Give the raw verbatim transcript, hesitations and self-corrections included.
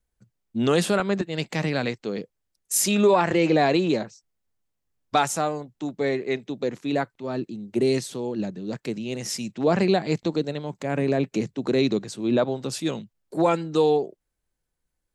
no es solamente tienes que arreglar esto, es si lo arreglarías basado en tu, per, en tu perfil actual, ingreso, las deudas que tienes, si tú arreglas esto que tenemos que arreglar, que es tu crédito, que es subir la puntuación, cuando